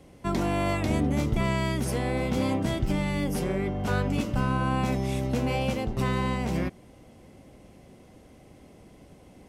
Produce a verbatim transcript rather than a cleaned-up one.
We're in the desert, in the desert, Bamidbar. You made a pattern.